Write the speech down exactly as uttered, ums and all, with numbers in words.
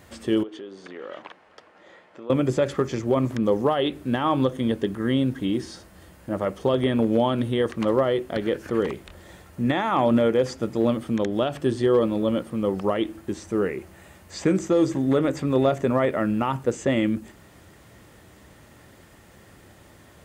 two, which is zero. The limit is x approaches one from the right. Now I'm looking at the green piece, and if I plug in one here from the right, I get three. Now notice that the limit from the left is zero and the limit from the right is three. Since those limits from the left and right are not the same,